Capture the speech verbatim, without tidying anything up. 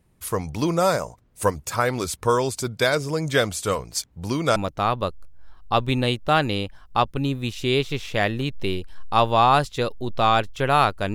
From Blue Nile, from timeless pearls to dazzling gemstones, Blue Nile मुताबक अभिनेता ने अपनी विशेष शैली ते आवाज़ च उतार चढ़ाऽ कन्नै